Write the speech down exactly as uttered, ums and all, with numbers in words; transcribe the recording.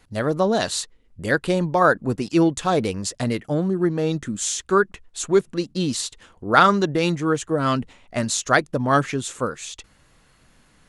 Nevertheless, there came Bart with the ill tidings, and it only remained to skirt swiftly east, round the dangerous ground, and strike the marshes first.